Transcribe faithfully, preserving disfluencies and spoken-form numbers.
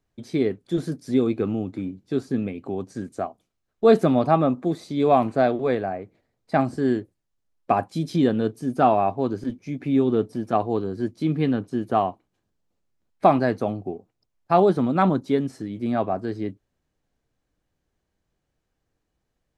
一切就是只有一个目的，就是美国制造。为什么他们不希望在未来像是把机器人的制造啊，或者是 G P U 的制造，或者是晶片的制造放在中国？他为什么那么坚持一定要把这些